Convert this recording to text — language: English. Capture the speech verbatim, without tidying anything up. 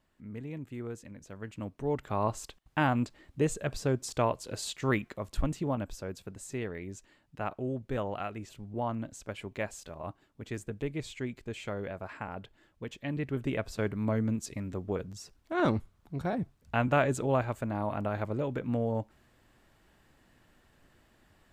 million viewers in its original broadcast, and this episode starts a streak of twenty-one episodes for the series that all bill at least one special guest star, which is the biggest streak the show ever had, which ended with the episode Moments in the Woods. Oh, okay. And that is all I have for now, and I have a little bit more